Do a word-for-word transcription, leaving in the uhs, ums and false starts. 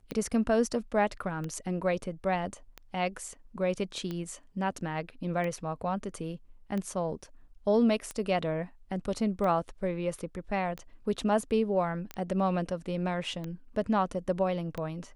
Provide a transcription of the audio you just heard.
It is composed of breadcrumbs and grated bread, eggs, grated cheese, nutmeg in very small quantity, and salt, all mixed together and put in broth previously prepared, which must be warm at the moment of the immersion, but not at the boiling point.